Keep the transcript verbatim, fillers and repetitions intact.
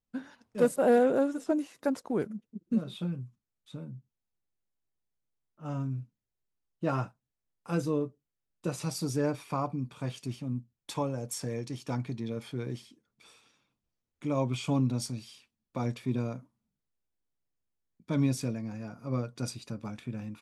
Ja, Das, äh, das fand ich ganz cool. ja, schön, schön. Ähm, ja, also das hast du sehr farbenprächtig und toll erzählt. Ich danke dir dafür. Ich glaube schon, dass ich bald wieder, bei mir ist ja länger her, aber dass ich da bald wieder hin